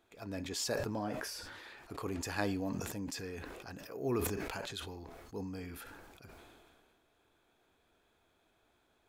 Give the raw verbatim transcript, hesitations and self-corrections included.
and then just set the mics according to how you want the thing to, and all of the patches will, will move.